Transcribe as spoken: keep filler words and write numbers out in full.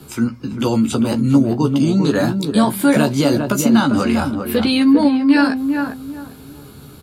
för de som är något yngre ja, för, för att hjälpa sina anhöriga. För det är ju många